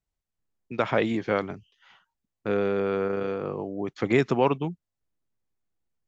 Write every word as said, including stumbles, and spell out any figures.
ده حقيقي فعلا. أه واتفاجئت برضو